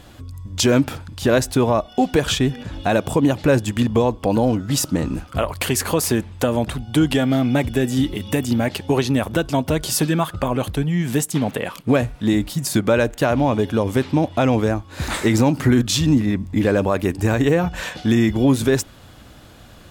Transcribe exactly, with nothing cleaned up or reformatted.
Jump, qui restera haut perché à la première place du Billboard pendant huit semaines. Alors Criss Cross est avant tout deux gamins, Mac Daddy et Daddy Mac, originaires d'Atlanta, qui se démarquent par leur tenue vestimentaire. Ouais, les kids se baladent carrément avec leurs vêtements à l'envers. Exemple, le jean il, est, il a la braguette derrière, les grosses vestes